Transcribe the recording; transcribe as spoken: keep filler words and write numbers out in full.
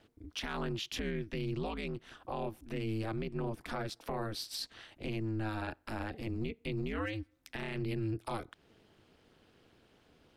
challenge to the logging of the uh, mid-north coast forests in, uh, uh, in, in Newry and in Oak.